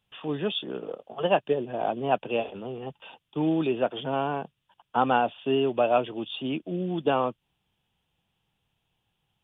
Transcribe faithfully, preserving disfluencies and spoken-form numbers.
il faut juste, euh, on le rappelle année après année, hein, tous les argents amassés au barrage routier ou dans